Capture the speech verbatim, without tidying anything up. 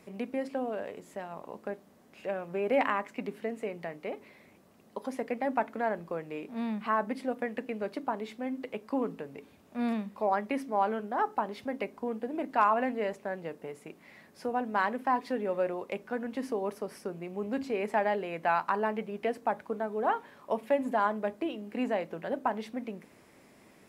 ఎన్డీపీఎస్లో ఒక వేరే యాక్ట్స్కి డిఫరెన్స్ ఏంటంటే ఒక సెకండ్ టైం పట్టుకున్నారనుకోండి హ్యాబిచువల్ ఒఫెండర్ కింద వచ్చి పనిష్మెంట్ ఎక్కువ ఉంటుంది, క్వాంటిటీ స్మాల్ ఉన్నా పనిష్మెంట్ ఎక్కువ ఉంటుంది, మీరు కావాలని చేస్తారని చెప్పేసి. సో వాళ్ళు మ్యానుఫ్యాక్చర్ ఎవరు, ఎక్కడి నుంచి సోర్స్ వస్తుంది, ముందు చేశాడా లేదా అలాంటి డీటెయిల్స్ పట్టుకున్నా కూడా ఒఫెన్స్ దాన్ని బట్టి ఇంక్రీజ్ అవుతుంటుంది, పనిష్మెంట్ ఇంక్రీజ్